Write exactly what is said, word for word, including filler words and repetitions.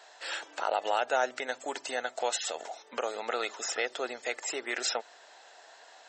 Pala vlada Aljbina Kurtija na Kosovu. Broj umrlih u svetu od infekcije virusom